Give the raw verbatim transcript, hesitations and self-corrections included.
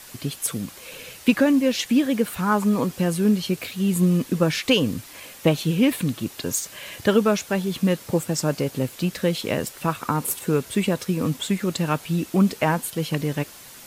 dich zu. Wie können wir schwierige Phasen und persönliche Krisen überstehen? Welche Hilfen gibt es? Darüber spreche ich mit Professor Detlef Dietrich. Er ist Facharzt für Psychiatrie und Psychotherapie und ärztlicher Direkt-